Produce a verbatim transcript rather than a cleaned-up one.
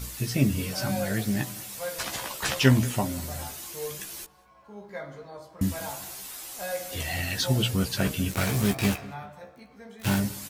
It's in here somewhere, isn't it? Jump from. Yeah, it's always worth taking your boat with you. Um,